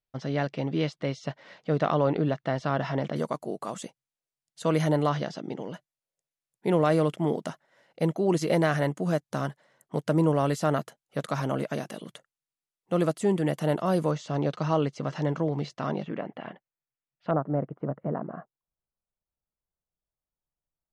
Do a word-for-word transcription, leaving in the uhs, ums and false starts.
jälkeen viesteissä, joita aloin yllättäen saada häneltä joka kuukausi. Se oli hänen lahjansa minulle. Minulla ei ollut muuta. En kuulisi enää hänen puhettaan, mutta minulla oli sanat, jotka hän oli ajatellut. Ne olivat syntyneet hänen aivoissaan, jotka hallitsivat hänen ruumistaan ja sydäntään. Sanat merkitsivät elämää.